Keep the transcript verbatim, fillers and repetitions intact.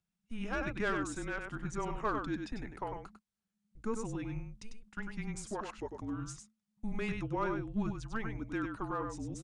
He had a garrison after his own heart at Tinneconk, guzzling, deep-drinking swashbucklers, who made the wild woods ring with their carousals,